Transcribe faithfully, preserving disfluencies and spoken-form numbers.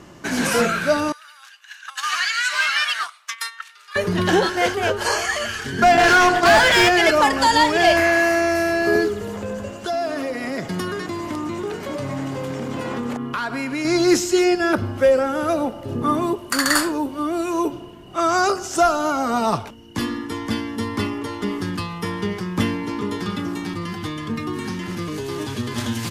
Pero que le faltó al aire. A vivir sin esperanza.